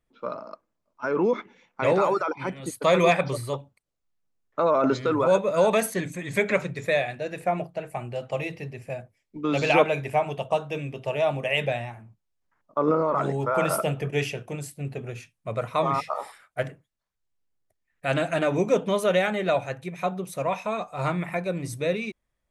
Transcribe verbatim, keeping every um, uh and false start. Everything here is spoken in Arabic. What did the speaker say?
فهيروح هو هيتعود على حته ستايل التحكم في واحد الشطه. بالظبط. اه الستايل مم. هو واحد. ب... هو بس الف... الفكره في الدفاع، يعني ده دفاع مختلف عن ده، طريقه الدفاع. ده بيلعب بالظبط. لك دفاع متقدم بطريقه مرعبه يعني. الله ينور عليك. ف وكونستانت بريشر، كونستانت بريشر ما برحمش. ف- انا انا بوجهة نظر يعني، لو هتجيب حد بصراحة، اهم حاجة بالنسبة لي